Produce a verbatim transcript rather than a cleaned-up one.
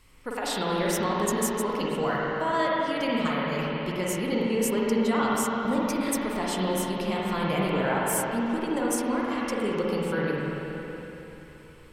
Professional your small business was looking for, but you didn't hire me because you didn't use LinkedIn Jobs. LinkedIn has professionals you can't find anywhere else, including those who aren't actively looking for a new